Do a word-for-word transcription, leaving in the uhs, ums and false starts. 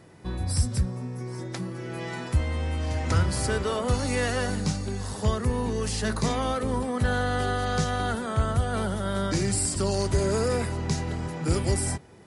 من صدای خروش کارونم ایستاده به